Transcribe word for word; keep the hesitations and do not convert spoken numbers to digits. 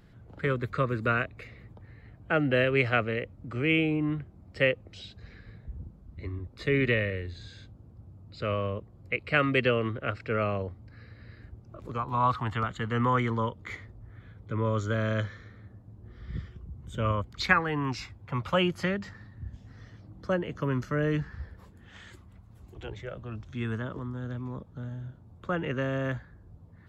peeled the covers back, and there we have it, green tips in two days. So it can be done after all. We've got laws coming through actually, the more you look, the more's there. So challenge completed, plenty coming through. I don't know if you got a good view of that one there, them look there. Plenty there.